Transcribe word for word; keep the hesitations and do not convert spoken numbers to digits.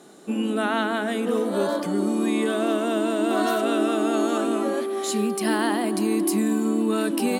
Light overthrew you. She tied you to a kid.